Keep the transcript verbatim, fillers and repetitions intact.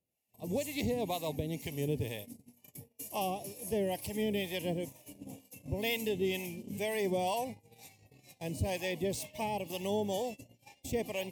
What did you hear about the Albanian community here? Uh, they're a community that have blended in very well, and so they're just part of the normal Shepparton